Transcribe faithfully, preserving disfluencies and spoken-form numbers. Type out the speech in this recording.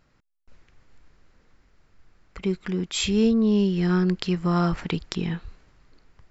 приключения янки в африке